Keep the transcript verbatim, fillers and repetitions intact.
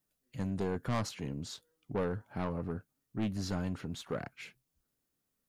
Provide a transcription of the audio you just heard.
And their costumes were, however, redesigned from scratch.